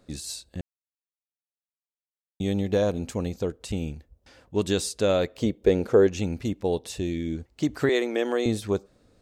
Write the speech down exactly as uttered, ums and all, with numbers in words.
You and your dad in twenty thirteen. We'll just uh, keep encouraging people to keep creating memories with